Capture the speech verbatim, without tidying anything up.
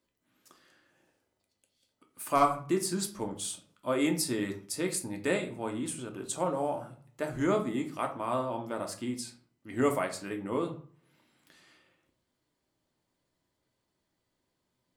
Fra det tidspunkt og indtil teksten i dag, hvor Jesus er blevet tolv år, der hører vi ikke ret meget om, hvad der er sket. Vi hører faktisk slet ikke noget.